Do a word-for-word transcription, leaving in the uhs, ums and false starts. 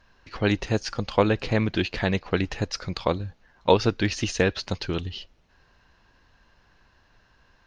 Die Qualitätskontrolle käme durch keine Qualitätskontrolle, außer durch sich selbst natürlich.